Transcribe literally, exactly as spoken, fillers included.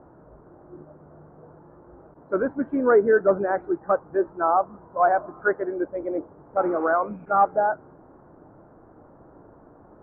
So this machine right here doesn't actually cut this knob, so I have to trick it into thinking it's cutting around knob that.